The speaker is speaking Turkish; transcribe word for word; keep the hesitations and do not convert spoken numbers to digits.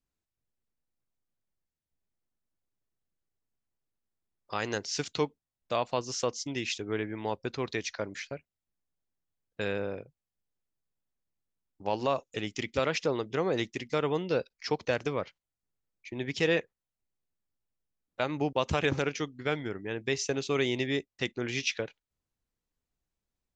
Aynen. Sırf tok daha fazla satsın diye işte böyle bir muhabbet ortaya çıkarmışlar. Ee, Valla elektrikli araç da alınabilir ama elektrikli arabanın da çok derdi var. Şimdi bir kere ben bu bataryalara çok güvenmiyorum. Yani beş sene sonra yeni bir teknoloji çıkar.